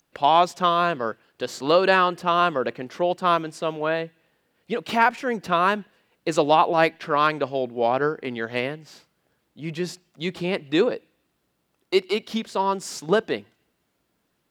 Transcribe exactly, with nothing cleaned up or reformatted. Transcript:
pause time or to slow down time or to control time in some way. You know, capturing time is a lot like trying to hold water in your hands. You just, you can't do it. It, it keeps on slipping.